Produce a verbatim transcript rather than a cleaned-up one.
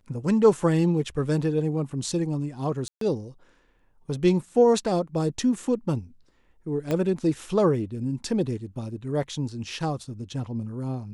The window frame, which prevented anyone from sitting on the outer sill, was being forced out by two footmen, who were evidently flurried and intimidated by the directions and shouts of the gentlemen around.